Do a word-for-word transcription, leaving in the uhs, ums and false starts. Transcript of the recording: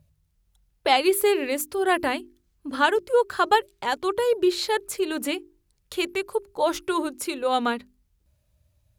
প্যারিসের রেস্তোরাঁটায় ভারতীয় খাবার এতটাই বিস্বাদ ছিল যে খেতে খুব কষ্ট হচ্ছিল আমার।